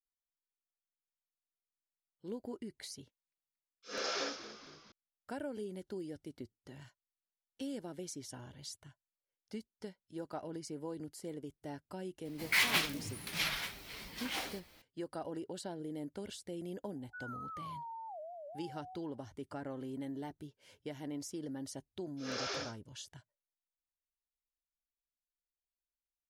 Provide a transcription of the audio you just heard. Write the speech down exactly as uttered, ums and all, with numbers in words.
Luku yksi. Karoliine tuijotti tyttöä. Eeva Vesisaaresta. Tyttö, joka olisi voinut selvittää kaiken jo kauan sitten. Tyttö, joka oli osallinen Torsteinin onnettomuuteen. Viha tulvahti Karoliinen läpi ja hänen silmänsä tummuivat raivosta.